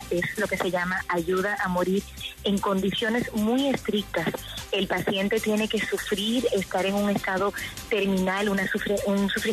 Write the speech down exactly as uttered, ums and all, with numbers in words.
es lo que se llama ayuda a morir en condiciones muy estrictas. El paciente tiene que sufrir, estar en un estado terminal, una sufre, un sufrimiento